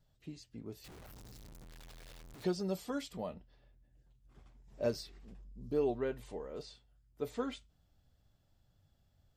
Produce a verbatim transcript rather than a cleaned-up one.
Peace be with you. Because in the first one, as Bill read for us, the first